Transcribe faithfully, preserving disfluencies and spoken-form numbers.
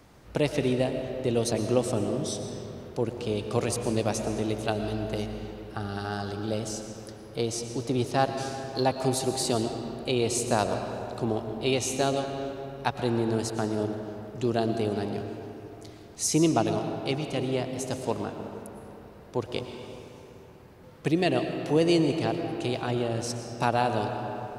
preferida de los anglófonos, porque corresponde bastante literalmente al inglés, es utilizar la construcción he estado, como he estado aprendiendo español durante un año. Sin embargo, evitaría esta forma. ¿Por qué? Primero, puede indicar que hayas parado